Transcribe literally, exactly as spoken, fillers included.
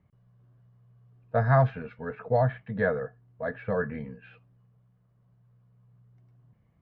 The houses were squashed together like sardines.